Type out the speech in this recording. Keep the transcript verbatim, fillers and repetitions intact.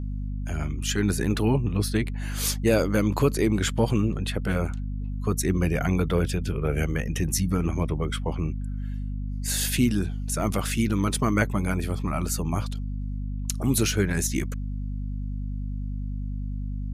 Ähm, schönes Intro, lustig. Ja, wir haben kurz eben gesprochen und ich habe ja kurz eben bei dir angedeutet oder wir haben ja intensiver nochmal drüber gesprochen. Es ist viel, es ist einfach viel und manchmal merkt man gar nicht, was man alles so macht. Umso schöner ist die